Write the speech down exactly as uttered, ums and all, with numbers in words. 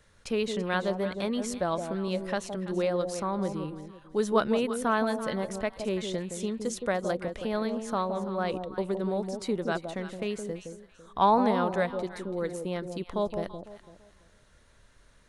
rather than any spell from the accustomed wail of psalmody, was what made silence and expectation seem to spread like a paling, solemn light over the multitude of upturned faces, all now directed towards the empty pulpit.